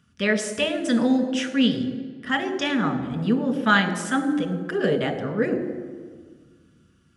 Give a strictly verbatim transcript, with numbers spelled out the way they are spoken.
There stands an old tree. Cut it down, and you will find something good at the root.